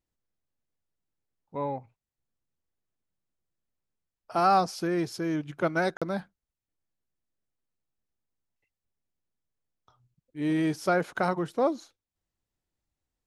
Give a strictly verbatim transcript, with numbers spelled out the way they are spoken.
Qual? Ah, sei, sei, o de caneca, né? E sai ficar gostoso?